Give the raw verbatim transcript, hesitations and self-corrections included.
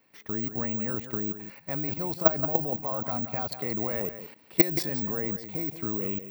Street, Rainier Street, and the Hillside Mobile Park on Cascade Way. Kids in grades K through eight